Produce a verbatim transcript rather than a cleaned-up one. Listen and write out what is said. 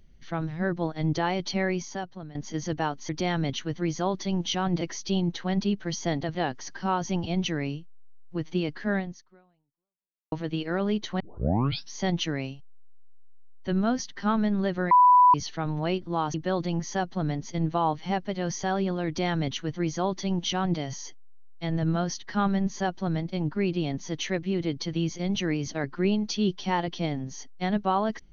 from herbal and dietary supplements is about damage with resulting jaundice twenty percent of U X causing injury, with the occurrence growing over the early twentieth century. The most common liver injuries from weight loss building supplements involve hepatocellular damage with resulting jaundice, and the most common supplement ingredients attributed to these injuries are green tea catechins, anabolic